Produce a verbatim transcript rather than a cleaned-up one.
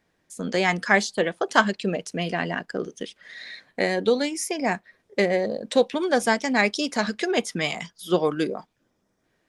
aslında. Yani karşı tarafa tahakküm etmeyle alakalıdır. Eee, dolayısıyla, eee, toplum da zaten erkeği tahakküm etmeye zorluyor.